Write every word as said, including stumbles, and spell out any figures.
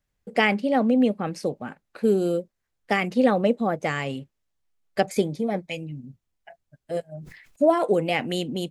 การที่เราไม่มีความสุขอ่ะคือการที่เราไม่พอใจกับสิ่งที่มันเป็นอยู่เออเพราะว่าอุ่นเนี่ยมีมี